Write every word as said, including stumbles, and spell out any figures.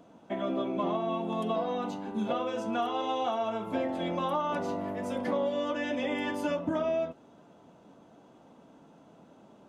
On the Marvel launch, love is not a victory march, it's a cold and it's a broken.